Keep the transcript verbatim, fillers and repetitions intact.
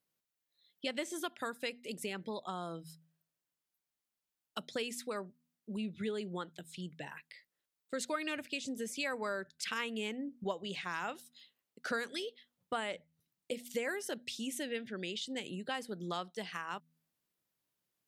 Yeah, this is a perfect example of a place where we really want the feedback. For scoring notifications this year, we're tying in what we have currently, but if there's a piece of information that you guys would love to have,